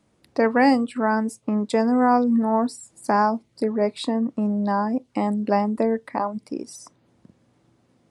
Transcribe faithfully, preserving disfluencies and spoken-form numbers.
The range runs in general north-south direction in Nye and Lander counties.